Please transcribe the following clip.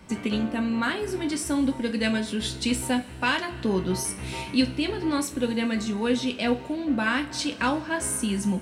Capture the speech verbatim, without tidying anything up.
e trinta, mais uma edição do programa Justiça para Todos. E o tema do nosso programa de hoje é o combate ao racismo.